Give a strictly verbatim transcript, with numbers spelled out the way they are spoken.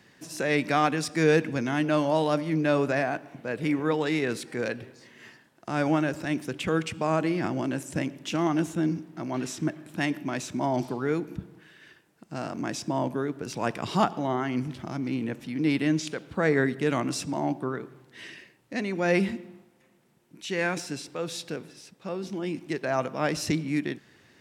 Say God is good when I know all of you know that, but he really is good. I want to thank the church body. I want to thank Jonathan. I want to sm- thank my small group. Uh, my small group is like a hotline. I mean, if you need instant prayer, you get on a small group. Anyway, Jess is supposed to supposedly get out of I C U today.